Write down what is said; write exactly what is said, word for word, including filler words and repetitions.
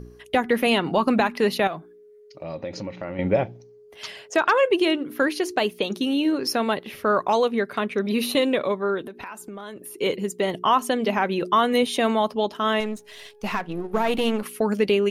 Doctor Pham, welcome back to the show. Uh, thanks so much for having me back. So I want to begin first just by thanking you so much for all of your contribution over the past months. It has been awesome to have you on this show multiple times, to have you writing for the Daily